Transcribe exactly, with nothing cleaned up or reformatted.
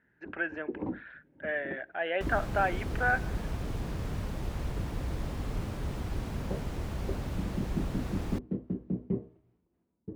Por exemplo, é, a I A tá, tá aí pra...